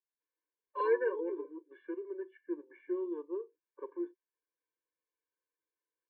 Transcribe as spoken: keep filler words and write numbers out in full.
Aynen orada bu dışarı mı ne çıkıyordu? Bir şey oluyordu. Kapı